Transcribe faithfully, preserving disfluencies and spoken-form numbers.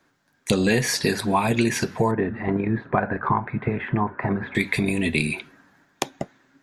The list is widely supported and used by the computational chemistry community.